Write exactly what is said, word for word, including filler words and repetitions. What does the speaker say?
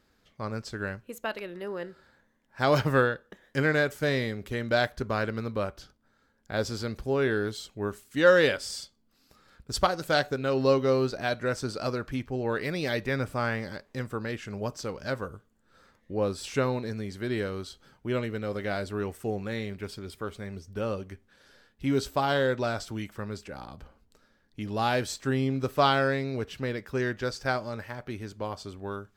on Instagram. He's about to get a new one. However, internet fame came back to bite him in the butt, as his employers were furious. Despite the fact that no logos, addresses, other people, or any identifying information whatsoever was shown in these videos, we don't even know the guy's real full name, just that his first name is Doug. He was fired last week from his job. He live streamed the firing, which made it clear just how unhappy his bosses were